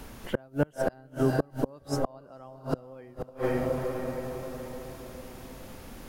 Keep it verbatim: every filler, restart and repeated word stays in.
travelers and rubber buffs all around the world.